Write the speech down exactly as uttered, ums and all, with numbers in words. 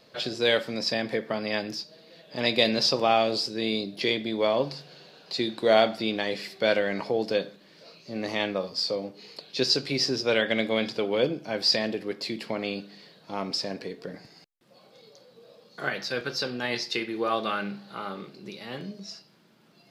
is there from the sandpaper on the ends. And again, this allows the J B Weld to grab the knife better and hold it in the handle. So just the pieces that are going to go into the wood, I've sanded with two twenty um, sandpaper. Alright, so I put some nice J B Weld on um, the ends.